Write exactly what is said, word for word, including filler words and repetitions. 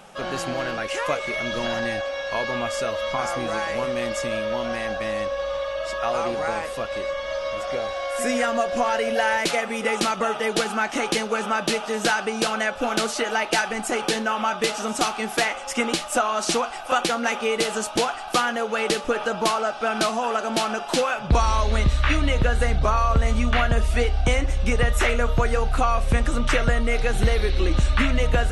Up this morning like fuck it, I'm going in all by myself. Ponce Music, right. One man team, one man band. All of these right. Fuck it. Let's go. See, I'm a party like every day's my birthday. Where's my cake and where's my bitches? I be on that porno shit like I've been taping all my bitches. I'm talking fat, skinny, tall, short. Fuck them like it is a sport. Find a way to put the ball up in the hole like I'm on the court ballin'. You niggas ain't ballin', you wanna fit in? Get a tailor for your coffin, cause I'm killing niggas lyrically. You niggas